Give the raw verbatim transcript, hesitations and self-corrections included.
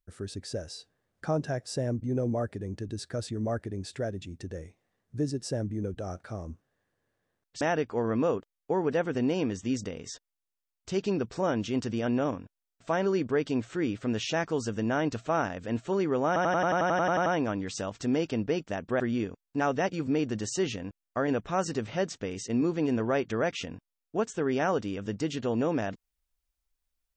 for success. Contact Sambuno Marketing to discuss your marketing strategy today. Visit sambuno dot com. Matic or remote, or whatever the name is these days. Taking the plunge into the unknown. Finally breaking free from the shackles of the nine to five and fully relying on yourself to make and bake that bread for you. Now that you've made the decision, are in a positive headspace and moving in the right direction, what's the reality of the digital nomad